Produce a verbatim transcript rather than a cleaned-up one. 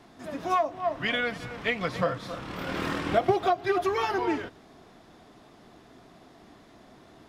Read it in English first. The book of Deuteronomy.